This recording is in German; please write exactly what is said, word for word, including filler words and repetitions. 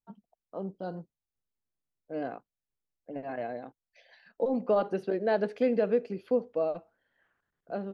Und dann, ja, ja, ja, ja. Um Gottes Willen, na, das klingt ja wirklich furchtbar. Also